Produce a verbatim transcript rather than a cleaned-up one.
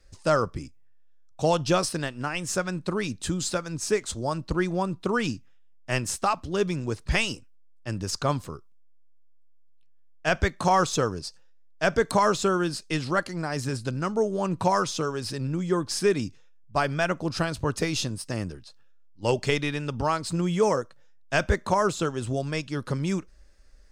therapy. Call Justin at nine seven three, two seven six, one three one three and stop living with pain and discomfort. Epic Car Service. Epic Car Service is recognized as the number one car service in New York City by medical transportation standards. Located in the Bronx, New York, Epic Car Service will make your commute